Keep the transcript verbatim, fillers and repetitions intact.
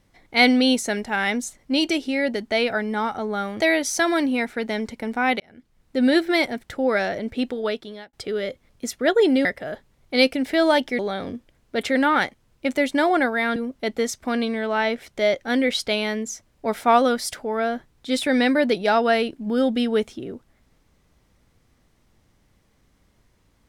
and me sometimes, need to hear that they are not alone. There is someone here for them to confide in. The movement of Torah and people waking up to it is really new in America, and it can feel like you're alone, but you're not. If there's no one around you at this point in your life that understands or follows Torah, just remember that Yahweh will be with you.